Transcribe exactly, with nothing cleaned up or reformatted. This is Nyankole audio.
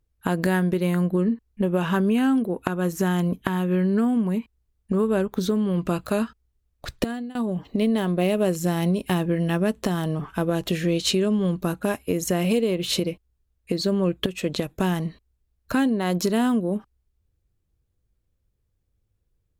agambire ngu nibahamya ngu abazaani abiri n'omwe nibo barikuza omu mpaka kutaanaho n'enamba y'abazaani abiri na bataano abatujwekiire omu mpaka ezahererukire ez'omu Tokyo Japan kandi nagira ngu